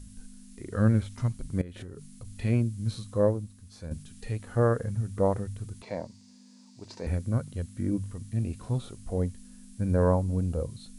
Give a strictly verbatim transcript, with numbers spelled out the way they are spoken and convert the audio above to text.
The earnest trumpet major obtained Missus Garland's consent to take her and her daughter to the camp, which they had not yet viewed from any closer point than their own windows.